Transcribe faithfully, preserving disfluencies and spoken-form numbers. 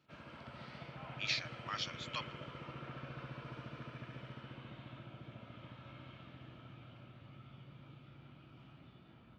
Миша, Маша, стоп.